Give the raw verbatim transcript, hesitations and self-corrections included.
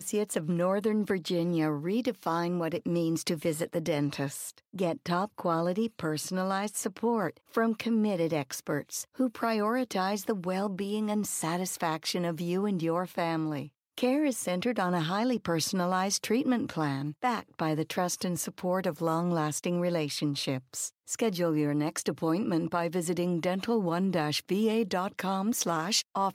Associates of Northern Virginia redefine what it means to visit the dentist. Get top-quality, personalized support from committed experts who prioritize the well-being and satisfaction of you and your family. Care is centered on a highly personalized treatment plan backed by the trust and support of long-lasting relationships. Schedule your next appointment by visiting dental one dash v a dot com slash office.